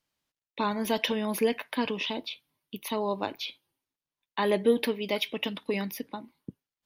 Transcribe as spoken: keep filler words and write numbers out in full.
"Pan zaczął ją zlekka ruszać i całować, ale był to widać początkujący pan."